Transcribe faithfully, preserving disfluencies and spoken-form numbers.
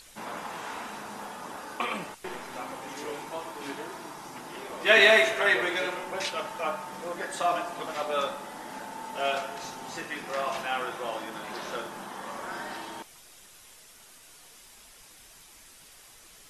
Yeah, yeah, he's great. We're going to we'll get Simon to come and have a uh, sit in for half an hour as well, you know. So.